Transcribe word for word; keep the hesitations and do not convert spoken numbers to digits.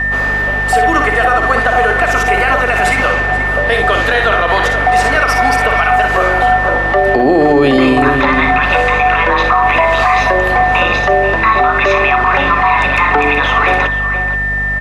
Seguro que te has dado cuenta, pero el caso es que ya no te necesito. Encontré dos robots diseñados justo para hacer pruebas. Uy.